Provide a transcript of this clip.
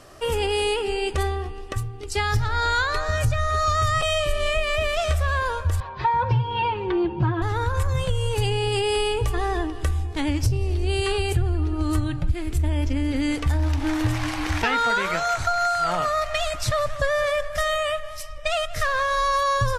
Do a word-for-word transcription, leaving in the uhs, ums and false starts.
नहीं पड़ेगा। हाँ।